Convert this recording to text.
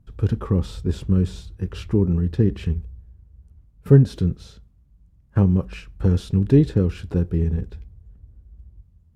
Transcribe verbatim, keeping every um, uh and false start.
to put across this most extraordinary teaching. For instance, how much personal detail should there be in it?